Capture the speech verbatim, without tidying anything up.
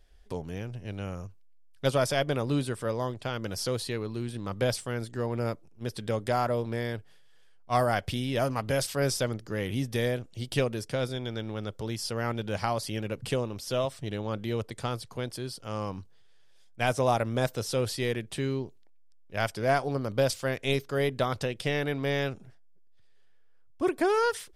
man. And uh, that's why I say I've been a loser for a long time, been associated with losing. My best friends growing up, Mister Delgado, man, R I P That was my best friend, seventh grade. He's dead. He killed his cousin, and then when the police surrounded the house, he ended up killing himself. He didn't want to deal with the consequences. Um, that's a lot of meth associated, too. After that one, my best friend, eighth grade, Dante Cannon, man. Put a cuff.